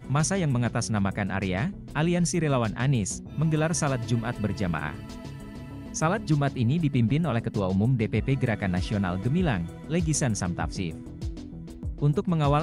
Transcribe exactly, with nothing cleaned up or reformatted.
Massa yang mengatasnamakan Arya, Aliansi Relawan Anies, menggelar salat Jumat berjamaah. Salat Jumat ini dipimpin oleh Ketua Umum D P P Gerakan Nasional Gemilang, Legisan Samtafsir. Untuk mengawal